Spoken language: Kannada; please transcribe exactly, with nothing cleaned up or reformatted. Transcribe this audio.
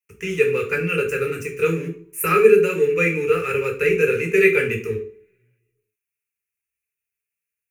ತಿ ಎಂಬ ಕನ್ನಡ ಚಲನಚಿತ್ರವು ಸಾವಿರದ ಒಂಬೈನೂರ ಅರವತ್ತೈದರಲ್ಲಿ ತೆರೆ ಕಂಡಿತು.